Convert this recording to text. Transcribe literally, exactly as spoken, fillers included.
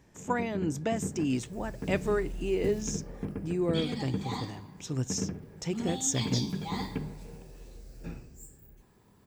friends, besties, whatever it is, you are thankful for them. So let's take that second.